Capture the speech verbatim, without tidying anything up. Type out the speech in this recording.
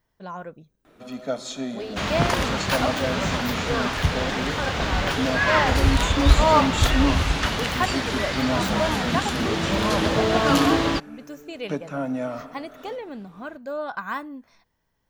بالعربي. Kwalifikacji zastanawiałem się, na بتثير الجدل. pytania هنتكلم النهارده عن